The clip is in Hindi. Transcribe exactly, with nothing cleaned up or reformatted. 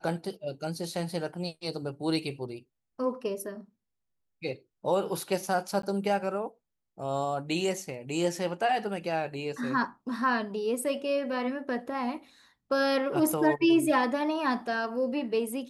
कंसिस्टेंसी रखनी है तुम्हें पूरी की पूरी। Okay sir. ठीक है। और उसके साथ साथ तुम क्या करो, डीएसए, डीएसए पता है तुम्हें क्या है डीएसए? हाँ हाँ, डीएसए के बारे में पता है, पर उसका भी तो ज्यादा नहीं आता, वो भी बेसिक